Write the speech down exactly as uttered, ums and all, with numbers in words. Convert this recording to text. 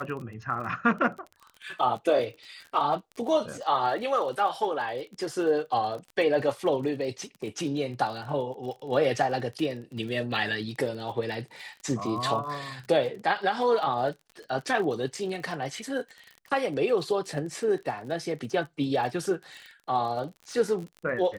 就没差了。啊，对啊，不过啊，因为我到后来就是呃被那个 flow 率被给惊艳到，然后我我也在那个店里面买了一个，然后回来自己冲。哦、对，然然后啊呃，在我的经验看来，其实它也没有说层次感那些比较低啊，就是。啊、呃，就是我